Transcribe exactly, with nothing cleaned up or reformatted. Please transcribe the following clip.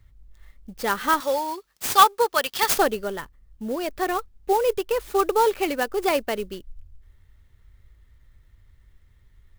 ଯାହା ହଉ ସବୁ ପରୀକ୍ଷା ସରିଗଲା। ମୁଁ ଏଥର ପୁଣି ଟିକେ ଫୁଟବଲ ଖେଳିବାକୁ ଯାଇପାରିବି।